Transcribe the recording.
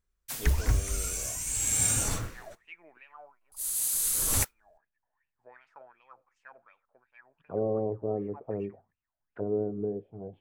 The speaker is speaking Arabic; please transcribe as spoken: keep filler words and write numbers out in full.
اه فاهمك فاهمك. تمام ماشي ماشي.